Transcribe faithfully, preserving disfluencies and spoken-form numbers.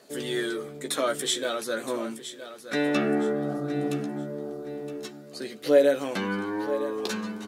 For you guitar aficionados at home, so you can play it at home.